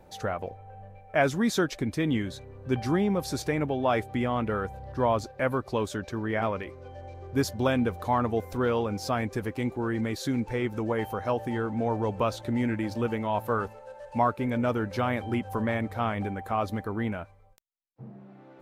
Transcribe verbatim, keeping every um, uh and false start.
travel. As research continues, the dream of sustainable life beyond Earth draws ever closer to reality. This blend of carnival thrill and scientific inquiry may soon pave the way for healthier, more robust communities living off Earth, marking another giant leap for mankind in the cosmic arena.